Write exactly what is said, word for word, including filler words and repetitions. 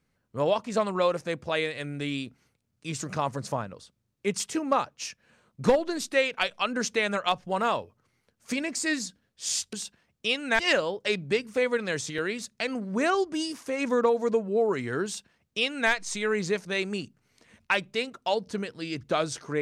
Milwaukee's on the road if they play in the Eastern Conference Finals. It's too much. Golden State, I understand they're up one oh. Phoenix is in that still a big favorite in their series and will be favored over the Warriors in that series if they meet. I think ultimately it does create